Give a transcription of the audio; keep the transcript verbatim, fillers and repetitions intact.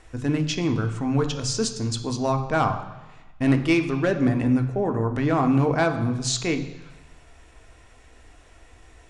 within a chamber from which assistance was locked out, and it gave the red men in the corridor beyond no avenue of escape.